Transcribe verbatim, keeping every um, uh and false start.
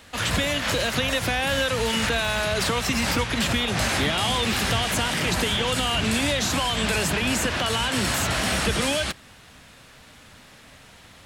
Gespielt, ein kleiner Fehler und äh, schon sind sie zurück im Spiel. Ja, und tatsächlich ist der Jona Nieschwander ein riesen Talent. Der Bruder